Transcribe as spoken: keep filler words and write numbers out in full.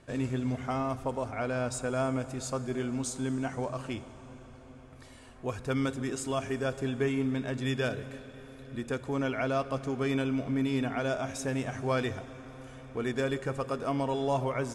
شأنه المحافظة على سلامة صدر المسلم نحو أخيه، واهتمت بإصلاح ذات البين من أجل ذلك، لتكون العلاقة بين المؤمنين على أحسن أحوالها. ولذلك فقد أمر الله عز